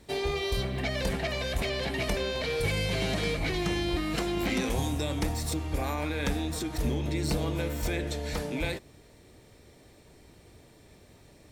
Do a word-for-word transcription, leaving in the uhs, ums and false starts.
Damit zu prahlen, zückt nun die Sonne fett. Gleich